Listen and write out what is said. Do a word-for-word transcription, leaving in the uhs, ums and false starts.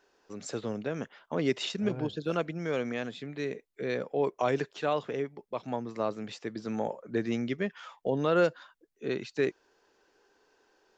sezonu değil mi? Ama yetişir mi bu Evet. sezona bilmiyorum yani. Şimdi e, o aylık kiralık ev bakmamız lazım işte bizim o dediğin gibi. Onları e, işte